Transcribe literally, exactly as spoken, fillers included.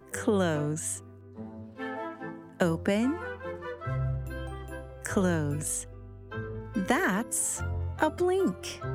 close, open, close. That's a blink.